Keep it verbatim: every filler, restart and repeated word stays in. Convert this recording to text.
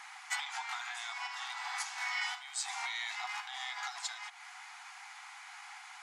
फिल्मों का है, अपने म्यूजिक में, अपने कल्चर में।